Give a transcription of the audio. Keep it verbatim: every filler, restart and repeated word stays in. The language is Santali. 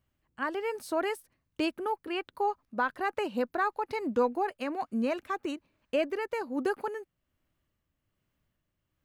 ᱟᱞᱮᱨᱮᱱ ᱥᱚᱨᱮᱥ ᱴᱮᱠᱱᱳᱠᱨᱮᱴ ᱠᱚ ᱵᱟᱠᱷᱨᱟᱛᱮ ᱦᱮᱯᱨᱟᱣ ᱠᱚ ᱴᱷᱮᱱ ᱰᱚᱜᱚᱨ ᱮᱢᱚᱜ ᱧᱮᱞ ᱠᱷᱟᱹᱛᱤᱨ ᱮᱫᱽᱨᱮᱛᱮ ᱦᱩᱫᱟᱹ ᱠᱷᱚᱱᱤᱧ